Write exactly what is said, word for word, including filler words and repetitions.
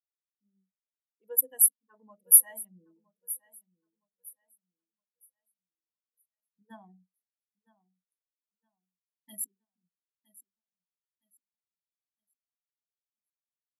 Hum. E você tá assistindo alguma outra série, amiga? Alguma outra série, amiga? Não, não, não. Essa, essa, essa.